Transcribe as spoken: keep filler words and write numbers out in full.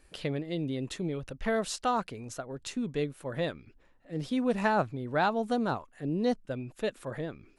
came an Indian to me with a pair of stockings that were too big for him, and he would have me ravel them out and knit them fit for him.